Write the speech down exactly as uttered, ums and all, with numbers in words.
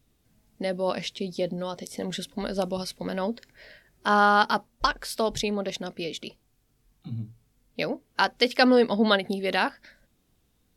nebo ještě jedno, a teď si nemůžu vzpome- za boha vzpomenout. A, a pak z toho přímo jdeš na PhD. Mm-hmm. Jo? A teďka mluvím o humanitních vědách.